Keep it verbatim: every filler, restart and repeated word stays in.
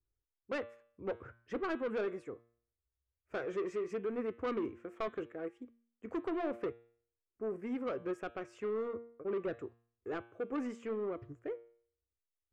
Bref, bon, j'ai pas répondu à la question. Enfin, j'ai donné des points, mais il va falloir que je clarifie. Du coup, comment on fait pour vivre de sa passion pour les gâteaux? La proposition a pu faire,